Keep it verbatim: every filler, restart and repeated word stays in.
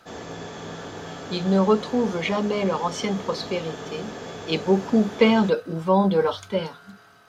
Ils ne retrouvent jamais leur ancienne prospérité et beaucoup perdent ou vendent leurs terres.